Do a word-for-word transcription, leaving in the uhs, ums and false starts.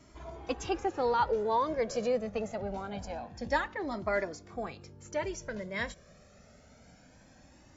It takes us a lot longer to do the things that we want to do. To Doctor Lombardo's point, studies from the National